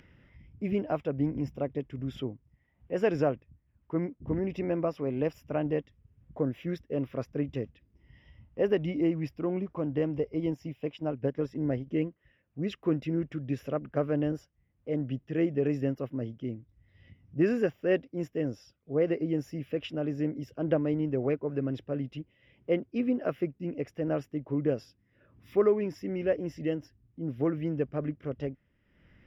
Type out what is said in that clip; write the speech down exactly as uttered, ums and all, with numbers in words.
even after being instructed to do so. As a result, com community members were left stranded, confused and frustrated. As the D A, we strongly condemn the A N C factional battles in Mahikeng, which continue to disrupt governance and betray the residents of Mahikeng. This is the third instance where the A N C factionalism is undermining the work of the municipality and even affecting external stakeholders, following similar incidents involving the public protector.